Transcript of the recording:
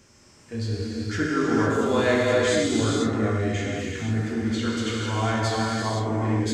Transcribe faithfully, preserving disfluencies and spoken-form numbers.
as a trigger or a flag for seaborne contamination. If you come into the surface rise, probably getting